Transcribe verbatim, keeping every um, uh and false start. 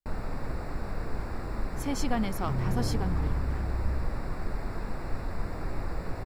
세 시간에서 다섯 시간 걸린다.